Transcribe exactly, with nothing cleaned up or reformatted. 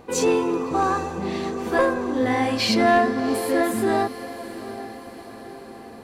情话风来声瑟瑟。